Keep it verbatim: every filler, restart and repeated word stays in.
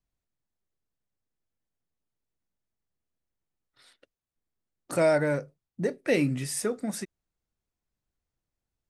Cara, depende. Se eu conseguir.